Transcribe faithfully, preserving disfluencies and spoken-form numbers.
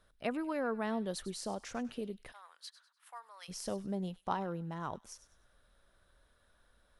Everywhere around us we saw truncated cones, formerly so many fiery mouths.